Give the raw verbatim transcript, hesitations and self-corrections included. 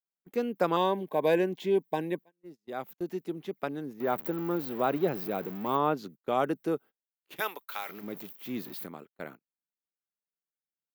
ییٚتہِ کٮ۪ن تمام قبٲیلن چھِ پننہِ پننہِ ضِیافتہٕ تہٕ تِم چھِ پننٮ۪ن ضِیافتن منٛز واریاہ زیادٕ ماز، گاڈٕ تہٕ کھٮ۪مب کھارنہٕ مٕتہِ چیٖز استعمال کران۔